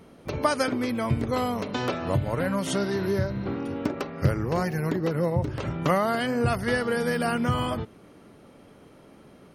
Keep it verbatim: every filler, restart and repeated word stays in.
Va del milongo, los morenos se divierten, el baile lo liberó, en la fiebre de la noche.